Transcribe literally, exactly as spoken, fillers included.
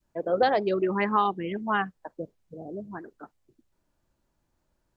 Theo tớ rất là nhiều điều hay ho về nước hoa, đặc biệt là nước hoa đậu phộng.